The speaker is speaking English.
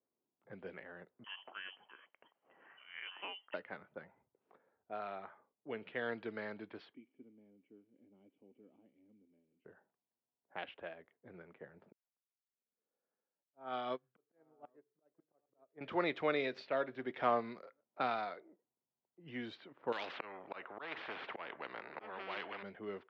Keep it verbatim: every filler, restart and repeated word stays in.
and then Aaron. That kind of thing. Uh, when Karen demanded to speak to the manager, and I told her I am the manager. Hashtag, and then Karen's name. Uh, but then, like, it's, like we talked about, in twenty twenty, it started to become uh, used for also, like, racist white women, or white women who have